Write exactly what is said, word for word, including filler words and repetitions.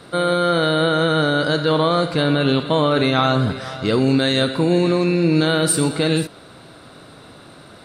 أدراك ما القارعة يوم يكون الناس كالفراش